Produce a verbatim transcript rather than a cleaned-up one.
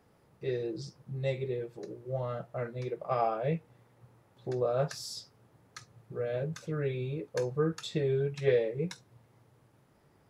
is negative one or negative I plus rad three over two j